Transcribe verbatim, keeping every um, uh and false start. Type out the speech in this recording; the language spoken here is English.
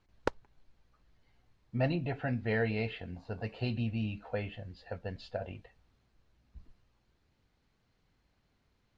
Many different variations of the K D V equations have been studied.